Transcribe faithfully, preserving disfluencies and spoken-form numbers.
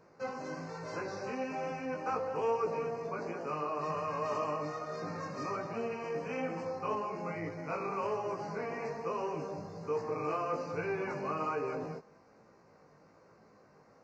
Защита ходит по бедам, но видим, что мы хороший дом, что прошиваем.